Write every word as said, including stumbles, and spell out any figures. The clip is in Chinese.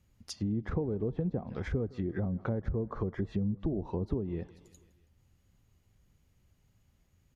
即车尾螺旋桨的设计让该车可执行渡河作业。